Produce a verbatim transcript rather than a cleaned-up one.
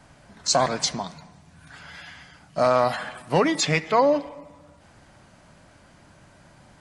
ծառեցման, որից հետո